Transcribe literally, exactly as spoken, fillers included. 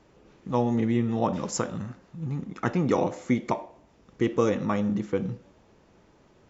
no maybe more on your side ah I think I think your free talk paper and mine different